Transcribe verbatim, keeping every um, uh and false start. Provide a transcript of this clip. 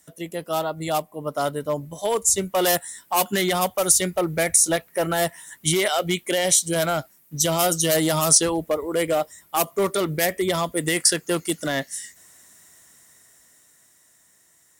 तरीक़ेकार अभी आपको बता देता हूँ, बहुत सिंपल है। आपने यहाँ पर सिंपल बेट सेलेक्ट करना है। ये अभी क्रैश जो है ना, जहाज़ जो है यहाँ से ऊपर उड़ेगा। आप टोटल बेट यहाँ पे देख सकते हो कितना है।